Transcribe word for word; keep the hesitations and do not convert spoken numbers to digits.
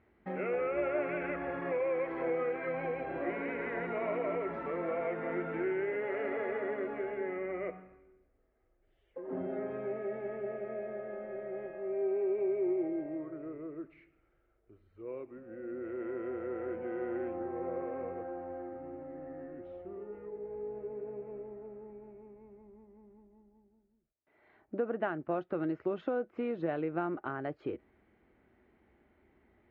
Dobar dan, poštovani slušaoci, želi vam Ana Ćir.